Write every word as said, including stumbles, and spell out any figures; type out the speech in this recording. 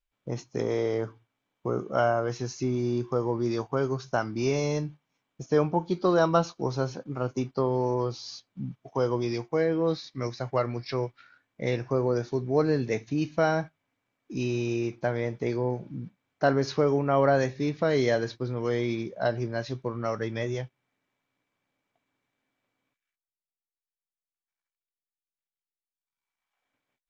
Este, jue- a veces sí juego videojuegos también. Este, un poquito de ambas cosas. Ratitos juego videojuegos. Me gusta jugar mucho el juego de fútbol, el de FIFA. Y también te digo, tal vez juego una hora de FIFA y ya después me voy al gimnasio por una hora y media.